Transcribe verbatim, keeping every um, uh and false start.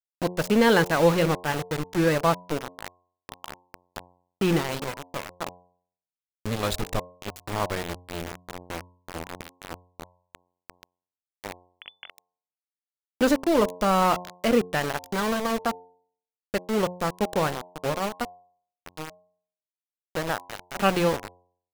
mutta sinällänsä ohjelmapäällikön työ ja vastuu siinä ei ole. Millaisilta haaveilut? No se kuulostaa erittäin läsnä olevalta. Se kuulostaa koko ajan suoralta. Radio